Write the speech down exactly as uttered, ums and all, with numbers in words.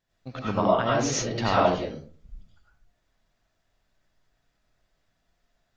Nummer eins ist Italien.